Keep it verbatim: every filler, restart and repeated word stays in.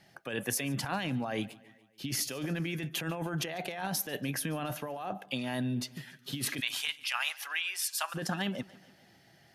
But at the same time, like, he's still going to be the turnover jackass that makes me want to throw up, and he's going to hit giant threes some of the time. And